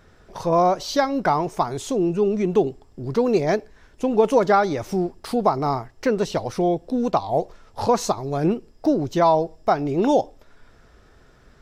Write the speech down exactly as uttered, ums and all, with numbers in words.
和香港反送中运动五周年，中国作家野夫出版了政治小说《孤岛》和散文《故交半零落》。